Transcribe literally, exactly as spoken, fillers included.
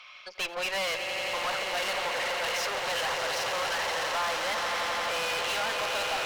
Sí, muy de, como es un baile como que se resume las personas en el baile, eh, y vas a encontrar